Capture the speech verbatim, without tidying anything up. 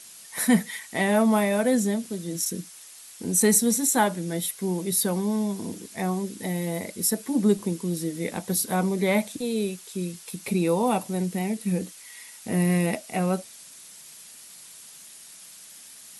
É o maior exemplo disso. Não sei se você sabe, mas, tipo, isso é um, é um, é, isso é público, inclusive. A, pesso- a mulher que, que, que criou a Planned Parenthood, é, ela